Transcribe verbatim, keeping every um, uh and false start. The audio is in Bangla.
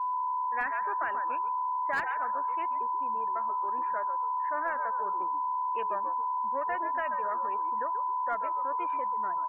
রাষ্ট্রপালকে চার সদস্যের একটি নির্বাহ পরিষদ সহায়তা করবে এবং ভোটাধিকার দেওয়া হয়েছিল, তবে প্রতিষেধ নয়।